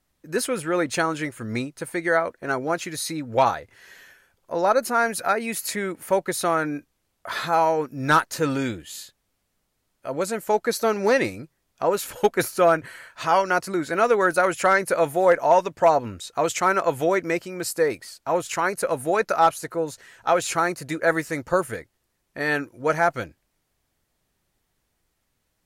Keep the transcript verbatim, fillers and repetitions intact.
This was really challenging for me to figure out, and I want you to see why. A lot of times I used to focus on how not to lose. I wasn't focused on winning. I was focused on how not to lose. In other words, I was trying to avoid all the problems. I was trying to avoid making mistakes. I was trying to avoid the obstacles. I was trying to do everything perfect. And what happened?